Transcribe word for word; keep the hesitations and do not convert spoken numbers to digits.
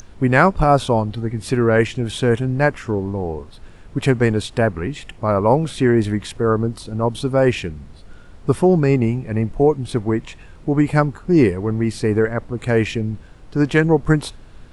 We now pass on to the consideration of certain natural laws, which have been established by a long series of experiments and observations, the full meaning and importance of which will become clear when we see their application to the general principles